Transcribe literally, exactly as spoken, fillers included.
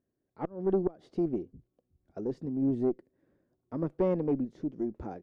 I don't really watch T V. I listen to music. I'm a fan of maybe two, three podcasts.